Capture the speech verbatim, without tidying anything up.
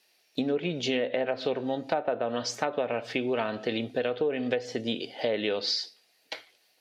In origine era sormontata da una statua raffigurante l'imperatore in veste di Helios.